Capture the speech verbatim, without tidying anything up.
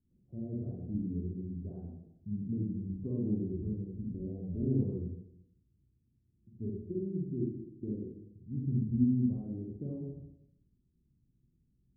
anti-heroes, and you've got, maybe you struggle with bringing people on board, the things that, that you can do by yourself